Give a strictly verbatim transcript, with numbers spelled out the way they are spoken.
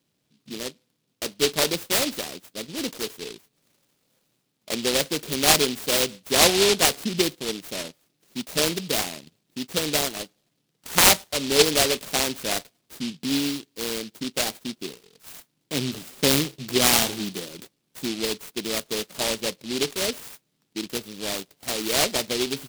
you know, a big part of this franchise, like Ludacris is. And the director came out and said, Ja Rule got too big for himself. He turned it down. He turned down a half a million dollar contract to be in Too Fast, Too Furious. And thank God he did. To which the director calls up Ludacris. Ludacris is like, hell yeah, got ready to